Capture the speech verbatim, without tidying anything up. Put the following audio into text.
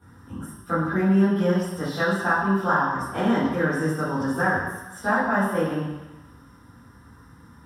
From premium gifts to show-stopping flowers and irresistible desserts, start by saving